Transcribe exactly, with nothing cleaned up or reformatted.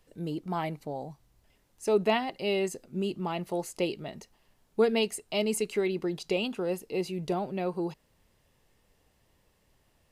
Meet Mindful. So that is Meet Mindful statement. What makes any security breach dangerous is you don't know who